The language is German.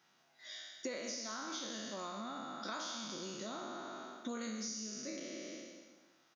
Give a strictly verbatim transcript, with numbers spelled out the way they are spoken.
Der islamische Reformer Raschid Rida polemisierte